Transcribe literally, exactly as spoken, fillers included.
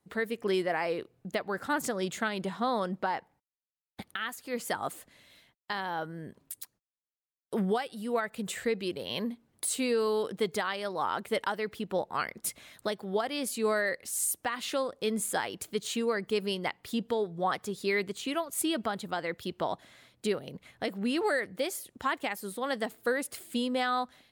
perfectly that I that we're constantly trying to hone. But ask yourself um, what you are contributing to the dialogue that other people aren't. Like, what is your special insight that you are giving that people want to hear that you don't see a bunch of other people doing? Like, we were, this podcast was one of the first female